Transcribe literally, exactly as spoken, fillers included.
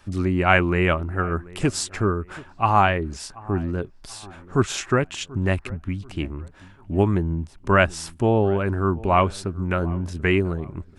I lay on her, kissed her eyes, her lips, her stretched neck beating, woman's breasts full and her blouse of nun's veiling.